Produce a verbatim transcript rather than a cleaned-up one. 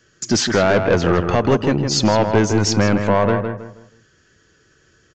described as a Republican small businessman father.